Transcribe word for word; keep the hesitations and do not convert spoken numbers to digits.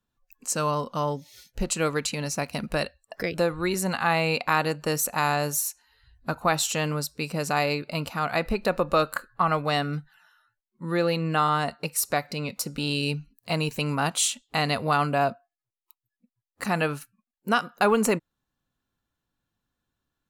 So I'll I'll pitch it over to you in a second. But Great. The reason I added this as a question was because I encountered I picked up a book on a whim, really not expecting it to be anything much, and it wound up kind of not I wouldn't say